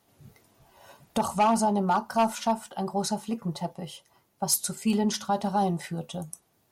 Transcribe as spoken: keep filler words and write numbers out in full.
Doch war seine Markgrafschaft ein großer Flickenteppich, was zu vielen Streitereien führte.